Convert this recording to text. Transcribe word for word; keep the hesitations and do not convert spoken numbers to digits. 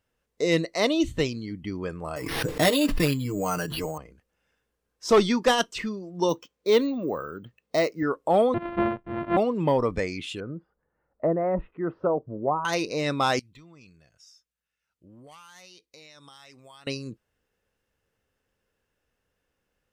in anything you do in life, anything you want to join. So you got to look inward at your own, own motivations and ask yourself, why am I doing this? Why am I wanting